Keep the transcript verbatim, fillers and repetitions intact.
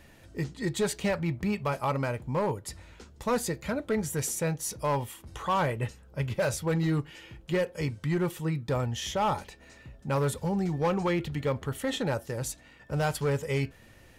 It, it just can't be beat by automatic modes. Plus, it kind of brings this sense of pride, I guess, when you get a beautifully done shot. Now, there's only one way to become proficient at this, and that's with a